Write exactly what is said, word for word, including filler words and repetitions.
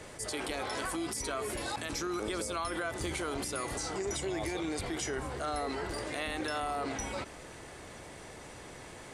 to get the food stuff, and Drew gave us an autographed picture of himself. He looks really good in this picture. Um, and um,